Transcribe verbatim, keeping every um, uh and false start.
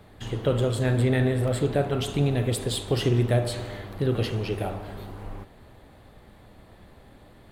Que tots els nens i nenes de la ciutat doncs, tinguin aquestes possibilitats d'educació musical.